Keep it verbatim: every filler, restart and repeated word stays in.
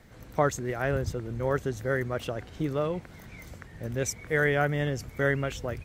parts of the island. So the north is very much like Hilo, and this area I'm in is very much like